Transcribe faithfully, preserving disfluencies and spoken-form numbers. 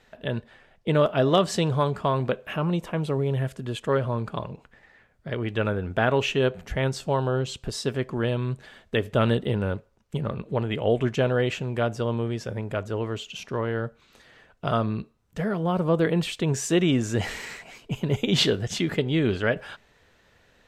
And, you know, I love seeing Hong Kong, but how many times are we going to have to destroy Hong Kong? Right? We've done it in Battleship, Transformers, Pacific Rim. They've done it in a, you know, one of the older generation Godzilla movies. I think Godzilla versus. Destroyer. Um, there are a lot of other interesting cities in Asia that you can use, right?